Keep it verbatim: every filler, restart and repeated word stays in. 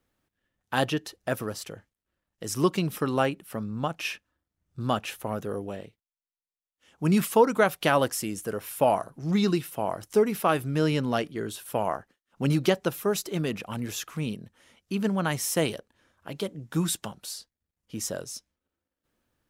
Agit Everester is looking for light from much, much farther away. When you photograph galaxies that are far, really far, thirty-five million light years far, when you get the first image on your screen, even when I say it, I get goosebumps, he says.